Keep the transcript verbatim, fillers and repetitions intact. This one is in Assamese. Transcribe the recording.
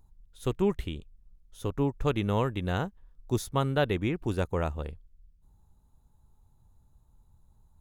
চতুৰ্থী (চতুৰ্থ দিন)ৰ দিনা কুষ্মাণ্ডা দেৱীৰ পূজা কৰা হয়।